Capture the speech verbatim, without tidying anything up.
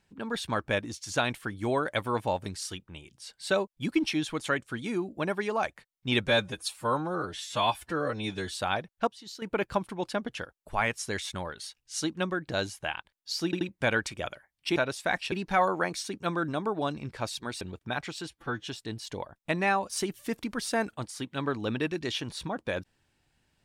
Number Smart Bed is designed for your ever-evolving sleep needs, so you can choose what's right for you whenever you like. Need a bed that's firmer or softer on either side? Helps you sleep at a comfortable temperature, quiets their snores. Sleep Number does that. Sleep better together. J D Satisfaction. J D Power ranks Sleep Number number one in customers and with mattresses purchased in-store. And now, save fifty percent on Sleep Number limited edition smart beds.